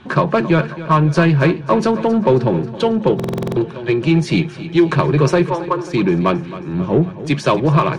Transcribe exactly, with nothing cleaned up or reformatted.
求北約限制喺歐洲東部同中部，並堅持要求呢個西方軍事聯盟唔好接受烏克蘭